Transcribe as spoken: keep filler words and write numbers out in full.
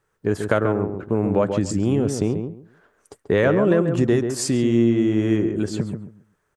Eles ficaram tipo, num botezinho, assim. É, eu não lembro direito se eles, tipo,